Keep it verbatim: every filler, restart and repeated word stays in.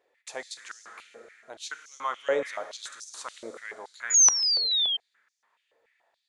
takes a drink, and should blow my brains out just as the second cradle came.